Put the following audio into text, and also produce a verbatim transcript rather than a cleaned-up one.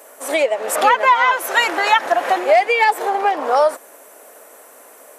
صغيرة مسكينة. هذا صغير بيقرا يا دي أصغر منه.